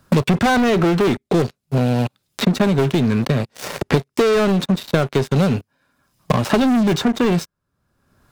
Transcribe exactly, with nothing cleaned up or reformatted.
뭐 비판의 글도 있고 어, 칭찬의 글도 있는데 백대현 청취자께서는 어, 사전 준비를 철저히 했